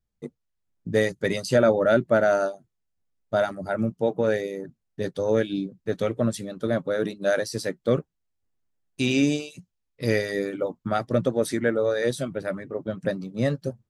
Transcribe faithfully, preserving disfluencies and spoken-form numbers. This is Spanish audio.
de experiencia laboral para, para mojarme un poco de, de todo el, de todo el conocimiento que me puede brindar ese sector y eh, lo más pronto posible luego de eso empezar mi propio emprendimiento